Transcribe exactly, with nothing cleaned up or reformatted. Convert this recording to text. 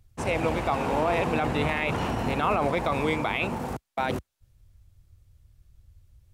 Xem luôn cái cần của S mười lăm Ti hai thì nó là một cái cần nguyên bản và